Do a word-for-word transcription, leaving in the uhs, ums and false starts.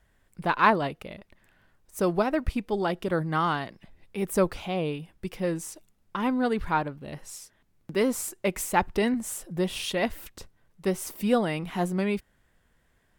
that I like it. So whether people like it or not, it's okay, because I'm really proud of this. This acceptance, this shift, this feeling has made me